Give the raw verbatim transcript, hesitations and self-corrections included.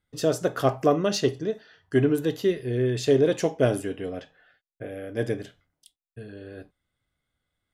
içerisinde katlanma şekli günümüzdeki e, şeylere çok benziyor diyorlar. E, ne denir? E,